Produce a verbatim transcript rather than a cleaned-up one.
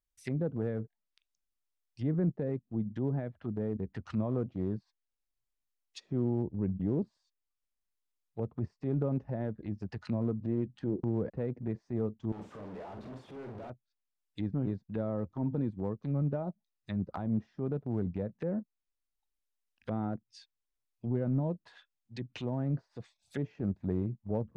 think that we have give and take. We do have today the technologies to reduce. What we still don't have is the technology to take the C O two from the atmosphere. That is, right. is there are companies working on that, and I'm sure that we will get there. But we are not deploying sufficiently what